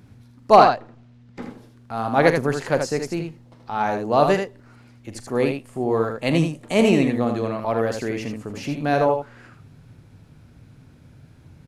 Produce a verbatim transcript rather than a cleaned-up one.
But um, I got the VersaCut sixty. I love it. It's great for any anything you're going to do on an auto restoration, from sheet metal